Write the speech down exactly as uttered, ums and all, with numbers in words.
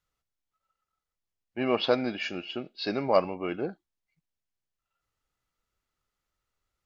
Bilmiyorum, sen ne düşünürsün? Senin var mı böyle?